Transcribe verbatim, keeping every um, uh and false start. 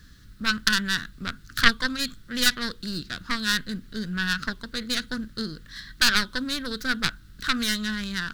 บางอันอะแบบเขาก็ไม่เรียกเราอีกอะพองานอื่นๆมาเขาก็ไปเรียกคนอื่นแต่เราก็ไม่รู้จะแบบทำยังไงอะ